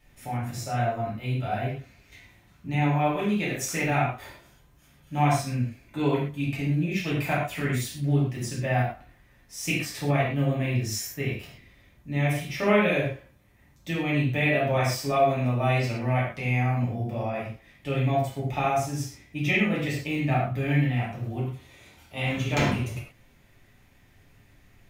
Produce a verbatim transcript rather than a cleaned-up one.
find for sale on eBay. Now uh, when you get it set up nice and good, you can usually cut through wood that's about six to eight millimeters thick. Now if you try to do any better by slowing the laser right down or by doing multiple passes, you generally just end up burning out the wood and you don't get to